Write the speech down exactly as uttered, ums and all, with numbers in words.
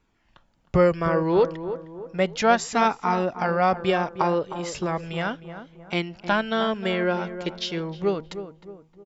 Burma Road, Madrasah Al Arabiah Al Islamiah, and Tanah Merah Kechil Road.